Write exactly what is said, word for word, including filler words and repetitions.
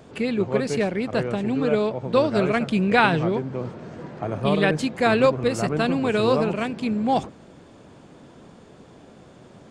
Que Lucrecia Rita está número dos del ranking gallo y la chica López está número dos del ranking mosca.